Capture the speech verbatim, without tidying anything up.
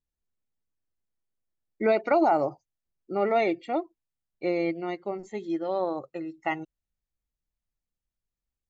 Lo he probado, no lo he hecho, eh, no he conseguido el cañón.